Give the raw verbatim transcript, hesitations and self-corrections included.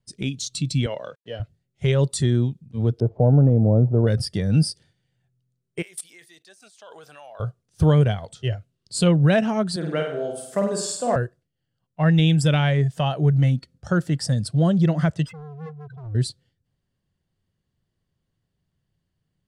It's H T T R. Yeah. Hail to what the former name was, the Redskins. If, if it doesn't start with an R, throw it out. Yeah. So Red Hogs and Red Wolves from the start are names that I thought would make perfect sense. One, you don't have to choose.